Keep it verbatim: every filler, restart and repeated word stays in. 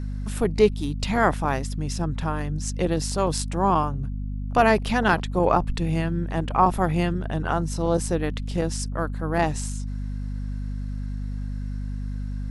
For Dicky terrifies me sometimes, it is so strong. But I cannot go up to him and offer him an unsolicited kiss or caress.